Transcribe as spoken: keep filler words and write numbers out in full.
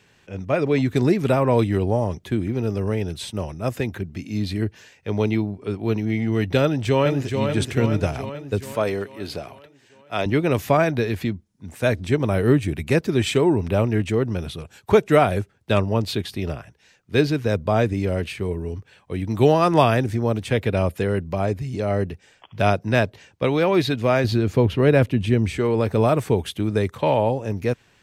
And by the way, you can leave it out all year long, too, even in the rain and snow. Nothing could be easier. And when you uh, when you, you were done enjoying it, you just turn the dial. That fire is out. Uh, and you're going to find that if you, in fact, Jim and I urge you to get to the showroom down near Jordan, Minnesota. Quick drive down one sixty-nine. Visit that By the Yard showroom, or you can go online if you want to check it out there at by the yard dot net. But we always advise uh, folks right after Jim's show, like a lot of folks do, they call and get